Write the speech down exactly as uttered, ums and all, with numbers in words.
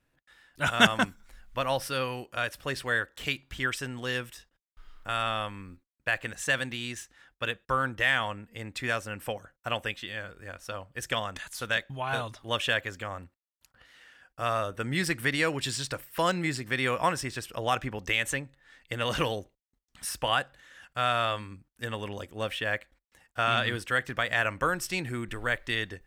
Um, but also uh, it's a place where Kate Pearson lived um, back in the seventies, but it burned down in two thousand four. I don't think she, yeah, yeah so it's gone. That's so that wild. Love Shack is gone. Uh, the music video, which is just a fun music video. Honestly, it's just a lot of people dancing in a little spot, um, in a little like Love Shack. Uh, mm-hmm. It was directed by Adam Bernstein, who directed